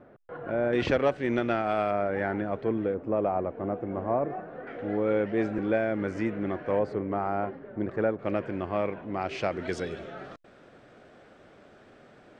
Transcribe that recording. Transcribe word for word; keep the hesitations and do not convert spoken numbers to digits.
يشرفني ان انا يعني اطل اطلاله على قناه النهار، وباذن الله مزيد من التواصل مع من خلال قناه النهار مع الشعب الجزائري.